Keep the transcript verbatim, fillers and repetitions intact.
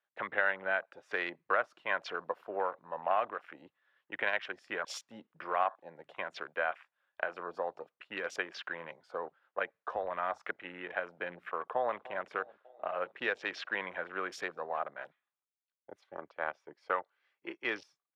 Comparing that to, say, breast cancer before mammography, you can actually see a steep drop in the cancer death as a result of P S A screening. So like colonoscopy has been for colon cancer, uh, P S A screening has really saved a lot of men. That's fantastic. So is